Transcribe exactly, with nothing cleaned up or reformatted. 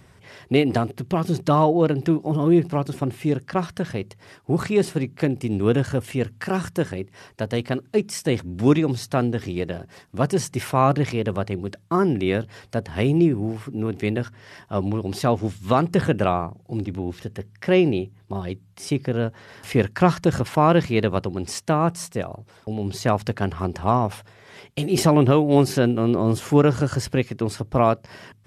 Nee, en dan toe praat ons daaroor, en toe ons praat ons van veerkragtigheid. Hoe gee ons vir die kind die nodige veerkragtigheid, dat hy kan uitstyg bo die omstandighede? Wat is die vaardighede wat hy moet aanleer, dat hy nie hoef noodwendig uh, moet homself hoef want te gedra om die behoefte te kry nie, maar hy het sekere veerkragtige vaardighede wat hom in staat stel om homself te kan handhaaf. En u sal onthou ons in, in ons vorige gesprek het ons gepraat